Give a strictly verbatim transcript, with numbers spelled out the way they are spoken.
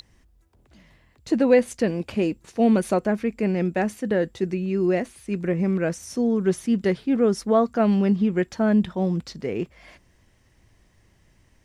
To the Western Cape, former South African ambassador to the U S, Ebrahim Rasool, received a hero's welcome when he returned home today.